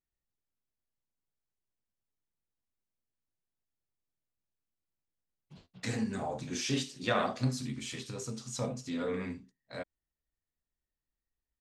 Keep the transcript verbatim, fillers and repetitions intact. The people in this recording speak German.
Genau, die Geschichte. Ja, kennst du die Geschichte? Das ist interessant. Die, ähm,